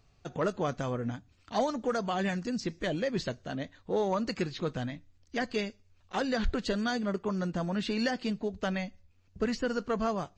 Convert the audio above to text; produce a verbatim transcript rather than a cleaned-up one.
ಕೊಳಕು ವಾತಾವರಣ. ಅವನು ಕೂಡ ಬಾಳೆಹಣ್ಣು ತಿಂದು ಸಿಪ್ಪೆ ಅಲ್ಲೇ ಬಿಸಾಕ್ತಾನೆ, ಓ ಅಂತ ಕಿರ್ಚ್ಕೋತಾನೆ. ಯಾಕೆ? ಅಲ್ಲಿ ಅಷ್ಟು ಚೆನ್ನಾಗಿ ನಡ್ಕೊಂಡಂತ ಮನುಷ್ಯ ಇಲ್ಲಾಕೆ ಹಿಂಗ್ ಕೂಗ್ತಾನೆ? ಪರಿಸರದ ಪ್ರಭಾವ.